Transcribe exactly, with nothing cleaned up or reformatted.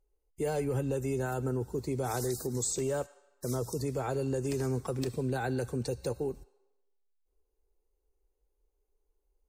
يا أيها الذين آمنوا كتب عليكم الصيام كما كتب على الذين من قبلكم لعلكم تتقون.